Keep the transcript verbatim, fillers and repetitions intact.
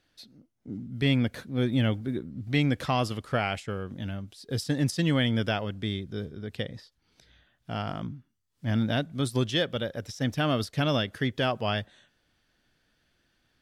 being the, you know, being the cause of a crash, or, you know, insinuating that that would be the, the case. Um, and that was legit. But at the same time, I was kind of like creeped out by